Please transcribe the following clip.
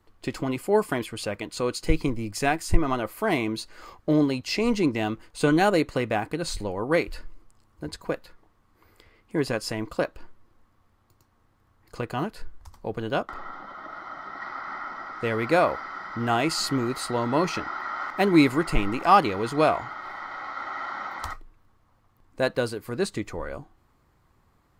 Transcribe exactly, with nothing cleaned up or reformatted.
to twenty-four frames per second. So it's taking the exact same amount of frames, only changing them, so now they play back at a slower rate. Let's quit. Here's that same clip. Click on it, open it up. There we go. Nice, smooth, slow motion. And we've retained the audio as well. That does it for this tutorial.